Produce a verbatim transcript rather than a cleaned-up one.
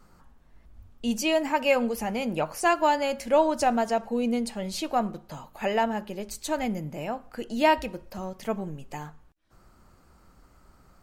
이지은 학예연구사는 역사관에 들어오자마자 보이는 전시관부터 관람하기를 추천했는데요. 그 이야기부터 들어봅니다.